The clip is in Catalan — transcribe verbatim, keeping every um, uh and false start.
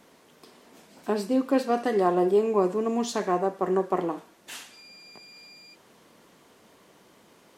Es diu que es va tallar la llengua d'una mossegada per no parlar.